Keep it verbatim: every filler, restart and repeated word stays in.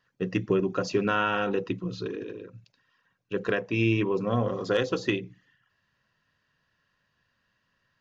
de tipo educacional, de tipos eh, recreativos, ¿no? O sea, eso sí.